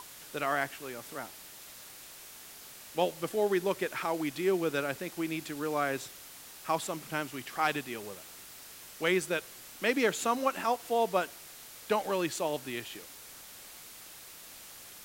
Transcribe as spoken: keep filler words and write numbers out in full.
that are actually a threat. Well, before we look at how we deal with it, I think we need to realize how sometimes we try to deal with it. Ways that maybe are somewhat helpful, but don't really solve the issue.